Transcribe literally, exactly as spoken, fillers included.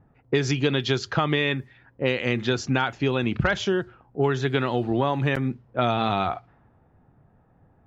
Is he going to just come in and, and just not feel any pressure, or is it going to overwhelm him? Uh,